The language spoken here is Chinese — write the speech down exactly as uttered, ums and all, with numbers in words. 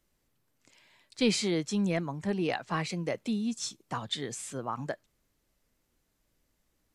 这是今年蒙特利尔发生的第一起导致死亡的